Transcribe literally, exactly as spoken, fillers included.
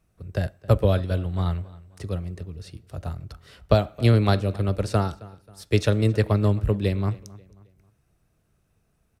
con te, proprio a livello umano, sicuramente quello sì, fa tanto. Poi io immagino che una persona, specialmente quando ha un problema,